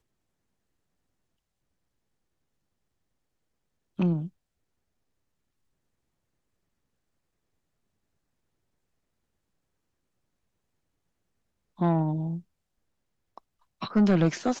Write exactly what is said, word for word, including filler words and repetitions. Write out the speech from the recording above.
응, 어. 아, 근데 렉사스